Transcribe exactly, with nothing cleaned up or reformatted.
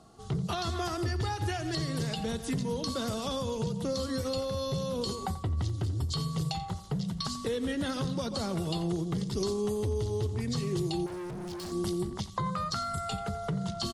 ọmọ mi gbọ́ tèmi lẹ́bẹ̀ẹ́ tí mò ń bẹ̀ ọ́ torí o. èmi náà ń gbọ́ táwọn òbí tó bí mi o.